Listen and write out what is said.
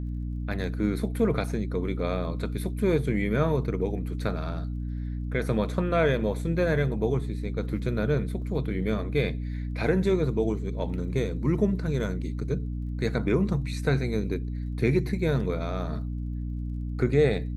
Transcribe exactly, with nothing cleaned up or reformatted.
아니야, 그 속초를 갔으니까 우리가 어차피 속초에 좀 유명한 것들을 먹으면 좋잖아. 그래서 뭐 첫날에 뭐 순대나 이런 거 먹을 수 있으니까 둘째 날은 속초가 또 유명한 게 다른 지역에서 먹을 수 없는 게 물곰탕이라는 게 있거든? 그 약간 매운탕 비슷하게 생겼는데 되게 특이한 거야. 그게